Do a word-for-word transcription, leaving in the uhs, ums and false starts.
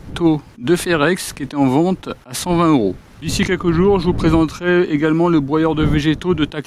Taux de Ferrex qui était en vente à cent vingt euros. D'ici quelques jours, je vous présenterai également le broyeur de végétaux de Tac